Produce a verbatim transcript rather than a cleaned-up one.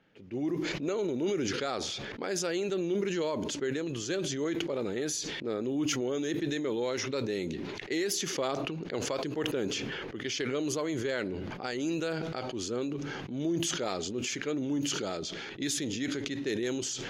duro, não no número de casos, mas ainda no número de óbitos. Perdemos duzentos e oito paranaenses no último ano epidemiológico da dengue. Este fato é um fato importante, porque chegamos ao inverno ainda acusando muitos casos, notificando muitos casos. Isso indica que teremos